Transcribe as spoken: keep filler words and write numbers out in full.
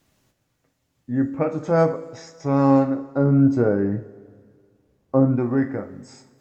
You put the tab Stern N J on the weekends.